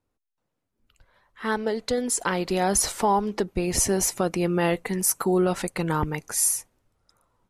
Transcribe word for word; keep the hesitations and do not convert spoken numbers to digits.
Hamilton's ideas formed the basis for the American School of Economics.